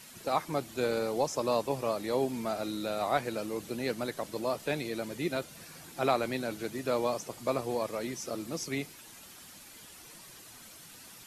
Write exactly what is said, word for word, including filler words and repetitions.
أحمد، وصل ظهر اليوم العاهل الأردني الملك عبد الله الثاني إلى مدينة العلمين الجديدة، واستقبله الرئيس المصري